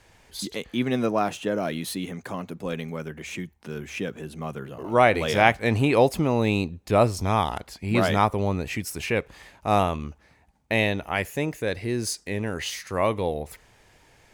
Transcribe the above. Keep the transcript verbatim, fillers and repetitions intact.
Even in The Last Jedi, you see him contemplating whether to shoot the ship his mother's on. Right, exactly. And he ultimately does not. He right. is not the one that shoots the ship. Um, and I think that his inner struggle